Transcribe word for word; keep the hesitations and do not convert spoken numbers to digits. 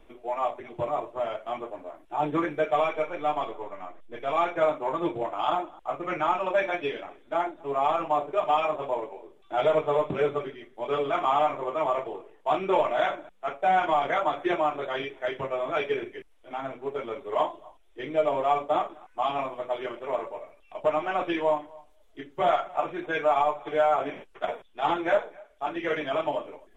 போனா அப்படின்னு போனா நான் தான் பண்றாங்க. நான் சொல்ல இந்த கலாச்சாரத்தை இல்லாம சொல்றேன். நான் இந்த கலாச்சாரம் தொடர்ந்து போனா அடுத்த நானும் தான் என்ன செய்வேன். நான் ஒரு ஆறு மாசத்துக்கு மாகாண சபை வரப்போகுது. நகர சபை பிரதேச சபைக்கு முதல்ல மாகாண சபை தான் வரப்போகுது. வந்தோட கட்டாயமாக மத்திய மாநில கை கைப்பற்றதான் ஐக்கியம் இருக்கு. நாங்க கூட்டத்தில் இருக்கிறோம். எங்கள ஒரு ஆள் தான் மாகாண சபை கல்வி அமைச்சர் வரப்போறாங்க. அப்ப நம்ம என்ன செய்வோம்? இப்ப அரசியல் செய்யற ஆசிரியர் நாங்க சந்திக்க வேண்டிய நிலைமை வந்துடும்.